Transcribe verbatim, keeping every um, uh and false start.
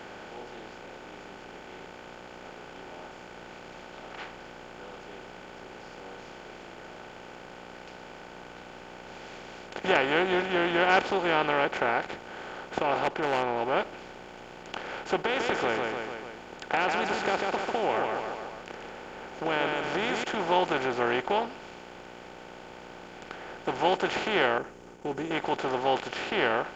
Yeah, you're, you're, you're absolutely on the right track. So I'll help you along a little bit. So basically, as we discussed before, when these two voltages are equal, the voltage here will be equal to the voltage here,